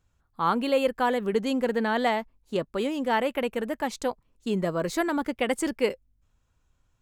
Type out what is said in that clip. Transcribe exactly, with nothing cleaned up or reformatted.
ஆங்கிலேயர் கால விடுதிங்கறதுனால எப்பயும் இங்க அறை கிடைக்கிறது கஷ்டம். இந்த வருஷம் நமக்கு கிடைச்சிருக்கு.